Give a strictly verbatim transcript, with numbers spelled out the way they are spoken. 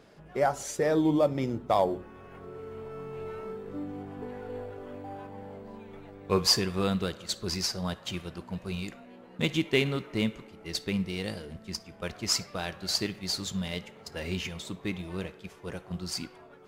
é a célula mental. Observando a disposição ativa do companheiro, meditei no tempo que despendera antes de participar dos serviços médicos da região superior a que fora conduzido.